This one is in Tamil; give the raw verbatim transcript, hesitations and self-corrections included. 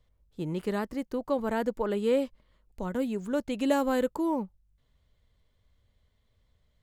இன்னிக்கு ராத்திரி தூக்கம் வராது போலயே, படம் இவ்ளோ திகிலாவா இருக்கும்?